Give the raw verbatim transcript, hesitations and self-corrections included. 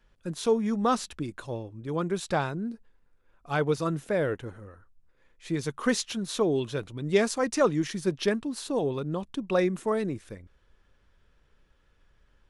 And so you must be calm, you understand? I was unfair to her. She is a Christian soul, gentlemen. Yes, I tell you, she's a gentle soul, and not to blame for anything.